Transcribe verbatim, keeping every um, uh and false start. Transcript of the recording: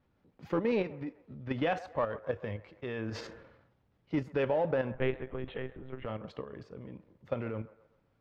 for me, the, the yes part, I think, is he's, they've all been basically chases or genre stories. I mean, Thunderdome